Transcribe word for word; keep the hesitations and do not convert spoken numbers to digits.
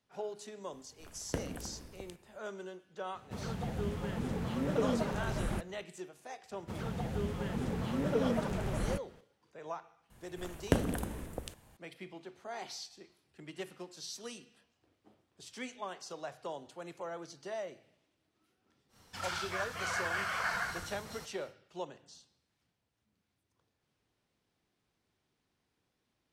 whole two months, it sits in permanent darkness. Because it has a negative effect on people. They're ill. They lack vitamin D. It makes people depressed. It can be difficult to sleep. The street lights are left on twenty-four hours a day. Obviously, without the sun, the temperature plummets.